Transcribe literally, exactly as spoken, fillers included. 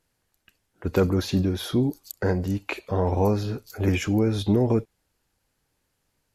Le tableau ci-dessous indique en rose les joueuses non retenues.